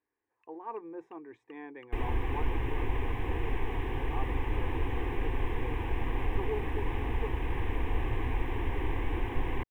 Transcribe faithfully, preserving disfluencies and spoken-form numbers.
a lot of misunderstanding about what